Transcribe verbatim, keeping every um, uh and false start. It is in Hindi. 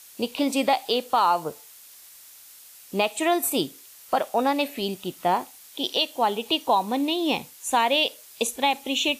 निखिल जी का यह भाव नैचुरल सी, पर उन्होंने फील किया कि ये क्वालिटी कॉमन नहीं है, सारे इस तरह एप्रीशिएट